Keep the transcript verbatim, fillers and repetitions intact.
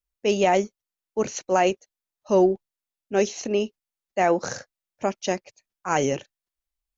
beiau, wrthblaid, how, noethni, dewch, project, aur.